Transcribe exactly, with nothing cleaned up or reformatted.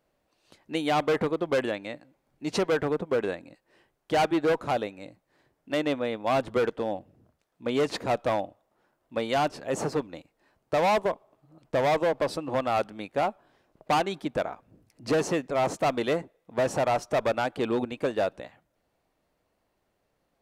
नहीं यहाँ बैठोगे तो बैठ जाएंगे, नीचे बैठोगे तो बैठ जाएंगे, क्या भी दो खा लेंगे, नहीं नहीं मैं वहाँ बैठता हूँ, मैं ये खाता हूँ, मैं यहाँ, ऐसा सब नहीं। तवाज़ु तवाज़ु पसंद होना आदमी का पानी की तरह, जैसे रास्ता मिले वैसा रास्ता बना के लोग निकल जाते हैं।